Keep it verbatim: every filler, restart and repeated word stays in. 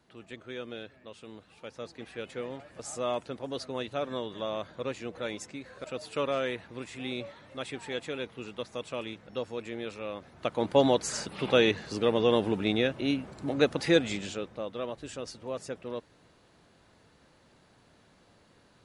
Tu dziękujemy naszym szwajcarskim przyjaciołom za tę pomoc humanitarną dla rodzin ukraińskich. Przedwczoraj wrócili nasi przyjaciele, którzy dostarczali do Włodzimierza taką pomoc tutaj zgromadzoną w Lublinie i mogę potwierdzić, że ta dramatyczna sytuacja, którą